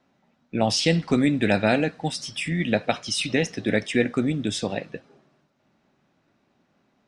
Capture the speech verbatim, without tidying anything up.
L'ancienne commune de Laval constitue la partie sud-est de l'actuelle commune de Sorède.